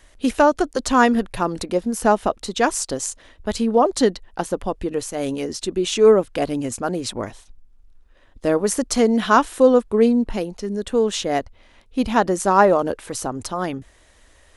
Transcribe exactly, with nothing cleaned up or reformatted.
He felt that the time had come to give himself up to justice, but he wanted, as the popular saying is, to be sure of getting his money's worth. There was the tin half full of green paint in the tool shed. He'd had his eye on it for some time.